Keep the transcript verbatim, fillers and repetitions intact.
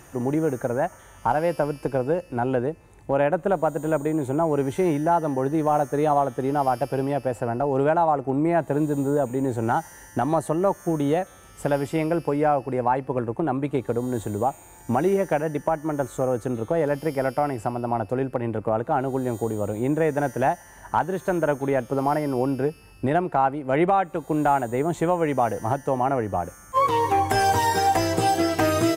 ஒரு முடிவு எடுக்கிறத அறவே தவிர்த்துக்கிறது நல்லது. ஒரு இடத்துல பார்த்துட்டு அப்படின்னு சொன்னால் ஒரு விஷயம் இல்லாத பொழுது இவாளை தெரியும் அவளை தெரியும் அவட்ட பெருமையாக பேச வேண்டாம். ஒருவேளை அவளுக்கு உண்மையாக தெரிஞ்சிருந்தது அப்படின்னு சொன்னால் நம்ம சொல்லக்கூடிய சில விஷயங்கள் பொய்யாகக்கூடிய வாய்ப்புகள் இருக்கும், நம்பிக்கை கெடும்னு சொல்லுவாள். மளிகை கடை, டிபார்ட்மெண்டல் ஸ்டோர் வச்சுருக்கோம், எலக்ட்ரிக் எலக்ட்ரானிக் சம்மந்தமான தொழில் பண்ணிட்டு இருக்கவர்களுக்கு அனுகூல்யம் கூடி வரும். இன்றைய தினத்தில் அதிர்ஷ்டம் தரக்கூடிய அற்புதமான எண் ஒன்று, நிறம் காவி. வழிபாட்டுக்குண்டான தெய்வம் சிவ வழிபாடு, மகத்துவமான வழிபாடு.